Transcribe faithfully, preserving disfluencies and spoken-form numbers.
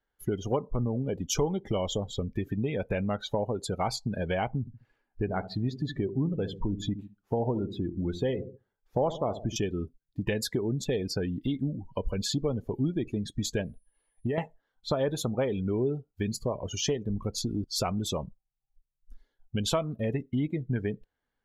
flyttes rundt på nogle af de tunge klodser, som definerer Danmarks forhold til resten af verden, den aktivistiske udenrigspolitik, forholdet til U S A, forsvarsbudgettet, de danske undtagelser i E U og principperne for udviklingsbistand, ja, så er det som regel noget, Venstre og Socialdemokratiet samles om. Men sådan er det ikke nødvendigt.